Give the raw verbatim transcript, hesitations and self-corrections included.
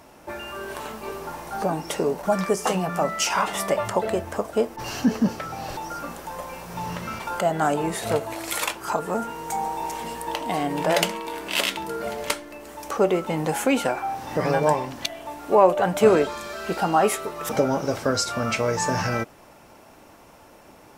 Going to, one good thing about chopstick, poke it, poke it. Then I use the cover and then put it in the freezer. For how long? Well, until it becomes ice cream. The, one, the first one choice I have.